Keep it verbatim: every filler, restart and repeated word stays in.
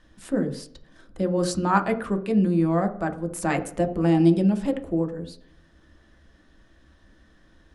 First, there was not a crook in New York but would sidestep landing in of headquarters.